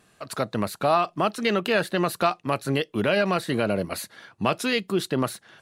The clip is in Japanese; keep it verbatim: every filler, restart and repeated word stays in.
使ってますか？まつげのケアしてますか？まつげ羨ましがられます。まつエクしてます。